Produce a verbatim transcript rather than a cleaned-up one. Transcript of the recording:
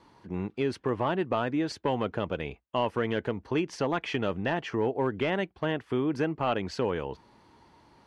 is provided by the Espoma Company, offering a complete selection of natural organic plant foods and potting soils.